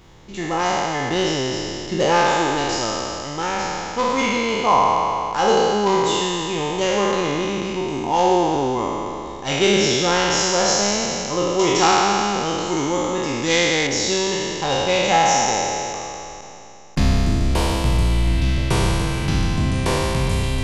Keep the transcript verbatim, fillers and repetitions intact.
Cuma tidak sama tapi aku never meet all again this is Ryan Celeste. I look forward to talking. I look forward to working with you very very soon. Have a fantastic day.